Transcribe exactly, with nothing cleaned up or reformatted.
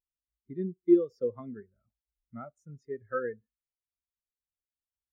He didn't feel so hungry, though, not since he had heard